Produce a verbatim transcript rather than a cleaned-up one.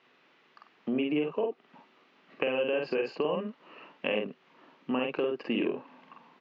Mediacorp, Paradise Restaurant, and Michael Trio.